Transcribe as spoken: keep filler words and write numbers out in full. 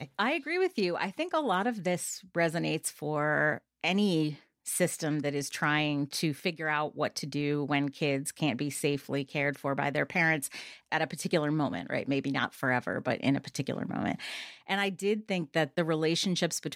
I agree with you. I think a lot of this resonates for any system that is trying to figure out what to do when kids can't be safely cared for by their parents at a particular moment, right? Maybe not forever, but in a particular moment. And I did think that the relationships between